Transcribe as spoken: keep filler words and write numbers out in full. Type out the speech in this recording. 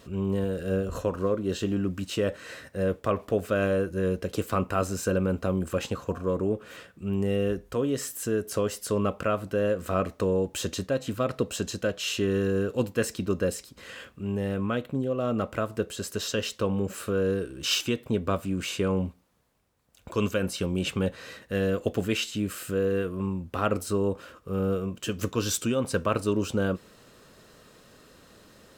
horror, jeżeli lubicie pulpowe takie fantasy z elementami właśnie horroru, to jest coś, co naprawdę warto przeczytać i warto przeczytać od deski do deski. Mike Mignola naprawdę przez te sześć tomów świetnie bawił się konwencją. Mieliśmy opowieści w bardzo, czy wykorzystujące bardzo różne